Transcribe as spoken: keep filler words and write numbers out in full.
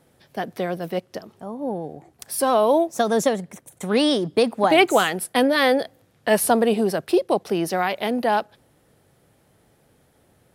that they're the victim. Oh. So, so those are three big ones. Big ones. And then as somebody who's a people pleaser, I end up